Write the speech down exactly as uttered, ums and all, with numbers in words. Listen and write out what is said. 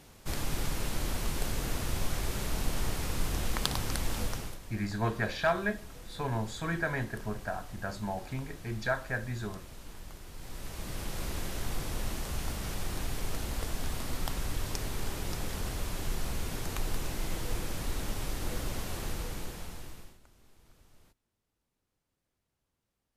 I risvolti a scialle sono solitamente portati da smoking e giacche a disordine.